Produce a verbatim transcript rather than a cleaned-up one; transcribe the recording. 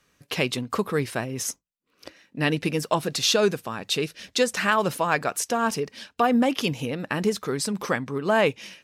Cajun cookery phase. Nanny Piggins offered to show the fire chief just how the fire got started by making him and his crew some creme brulee.